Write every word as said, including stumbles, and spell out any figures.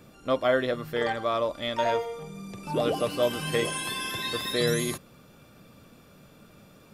Nope, I already have a fairy in a bottle, and I have some other stuff, so I'll just take the fairy.